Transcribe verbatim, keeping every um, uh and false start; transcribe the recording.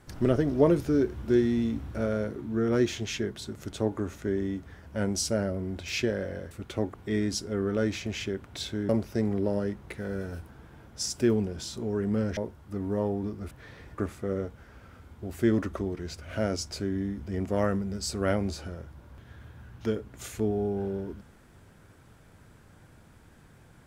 I mean, I think one of the, the uh, relationships that photography and sound share photog is a relationship to something like uh, stillness or immersion, the role that the photographer or field recordist has to the environment that surrounds her. That for